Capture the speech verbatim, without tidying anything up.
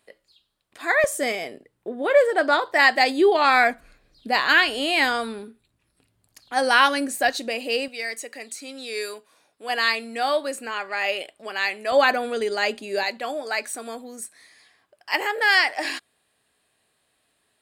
person? What is it about that, that you are, that I am allowing such behavior to continue when I know it's not right, when I know I don't really like you? I don't like someone who's, and I'm not,